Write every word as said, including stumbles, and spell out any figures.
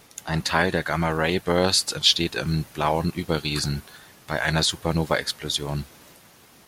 Ein Teil der Gamma-Ray-Bursts entsteht im Blauen Überriesen bei einer Supernova-Explosion.